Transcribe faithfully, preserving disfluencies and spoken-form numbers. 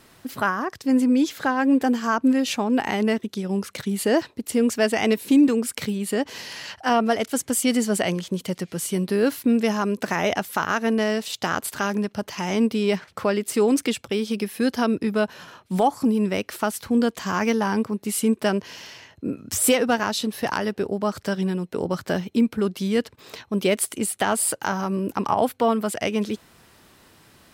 fragt, wenn Sie mich fragen, dann haben wir schon eine Regierungskrise beziehungsweise eine Findungskrise, äh, weil etwas passiert ist, was eigentlich nicht hätte passieren dürfen. Wir haben drei erfahrene, staatstragende Parteien, die Koalitionsgespräche geführt haben über Wochen hinweg, fast hundert Tage lang, und die sind dann sehr überraschend für alle Beobachterinnen und Beobachter implodiert. Und jetzt ist das ähm, am Aufbauen, was eigentlich